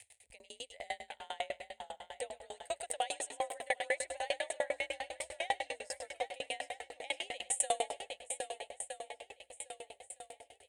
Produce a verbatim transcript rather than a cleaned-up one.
you can eat, and I uh, don't really cook with them. I use them more for decoration, but I know there are many people who can use for cooking and, and eating. So, eating, so, eating, so, eating, so, eating, so, eating.